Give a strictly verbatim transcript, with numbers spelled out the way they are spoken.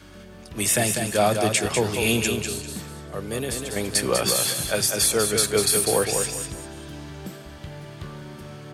We thank you, God, that your holy angels are ministering to us as the service goes forth.